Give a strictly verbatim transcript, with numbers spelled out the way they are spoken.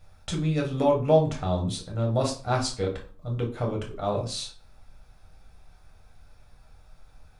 to me as Lord Longtowns, and I must ask it undercover to Alice.